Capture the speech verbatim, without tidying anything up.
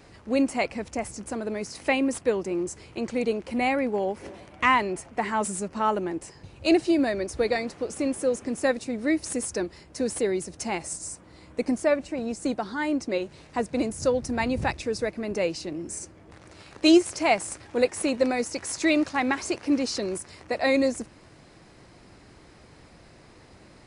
Wintec have tested some of the most famous buildings, including Canary Wharf and the Houses of Parliament. In a few moments, we're going to put CINSIL's conservatory roof system to a series of tests. The conservatory you see behind me has been installed to manufacturers' recommendations. These tests will exceed the most extreme climatic conditions that owners